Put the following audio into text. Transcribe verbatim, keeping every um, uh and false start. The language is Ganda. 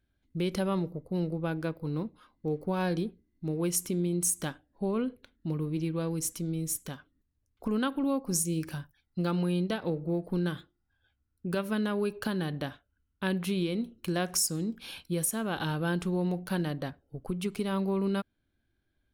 beetaba mu kukungubaga kuno okwali mu Westminster Hall mu lubiri lwa Westminster. Ku lunaku lw'okuziika nga mwenda ogwokuna, gavana w'e Canada Adrienne Clarkson yasaba abantu b'omu Canada okujjukiranga olunaku